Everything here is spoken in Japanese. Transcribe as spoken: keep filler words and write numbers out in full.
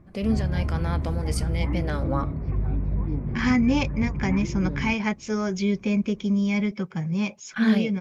出るんじゃないかなと思うんですよね、ペナンは。ああね、なんかね、その開発を重点的にやるとかね、そうはい。いうの